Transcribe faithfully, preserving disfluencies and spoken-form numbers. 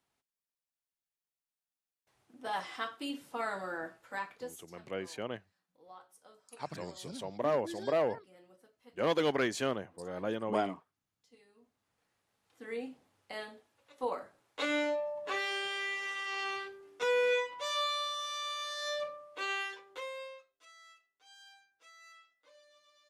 The Happy Farmer practice. Sumen predicciones. Ah, pero son, son bravos, son bravos. Yo no tengo predicciones, porque la yo no bueno. veo. Two, three, and four.